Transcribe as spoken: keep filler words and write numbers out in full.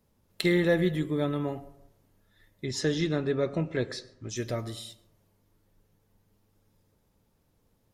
Quel est l'avis du Gouvernement ? Il s'agit d'un débat complexe, monsieur Tardy.